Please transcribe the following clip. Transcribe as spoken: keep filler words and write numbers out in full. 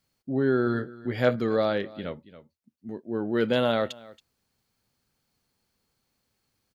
we're we have the right, you know, we're we're, we're then our